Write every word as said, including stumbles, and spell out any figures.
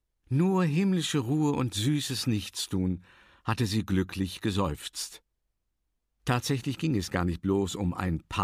Nur himmlische Ruhe und süßes Nichtstun, hatte sie glücklich geseufzt. Tatsächlich ging es gar nicht bloß um ein